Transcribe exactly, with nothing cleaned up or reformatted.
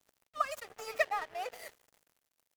ไม่ถึงดีขนาดนี้